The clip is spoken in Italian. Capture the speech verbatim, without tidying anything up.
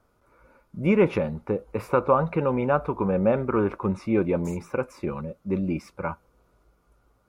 Di recente è stato anche nominato come membro del consiglio di amministrazione dell'Ispra.